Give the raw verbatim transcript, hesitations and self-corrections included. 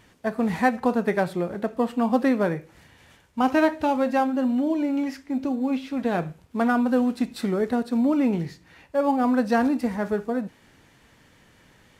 এখন হেড কোথা থেকে আসলো, এটা প্রশ্ন হতেই পারে। মাথায় রাখতে হবে যে আমাদের মূল ইংলিশ কিন্তু উই শুড হ্যাভ, মানে আমাদের উচিত ছিল, এটা হচ্ছে মূল ইংলিশ। এবং আমরা জানি যে হ্যাভের পরে